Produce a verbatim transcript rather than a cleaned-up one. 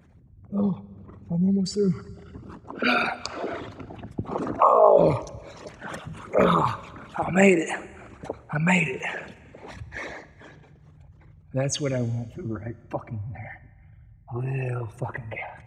Oh, I'm almost through. Oh, oh, I made it. I made it. That's what I went through right fucking there. Little fucking guy.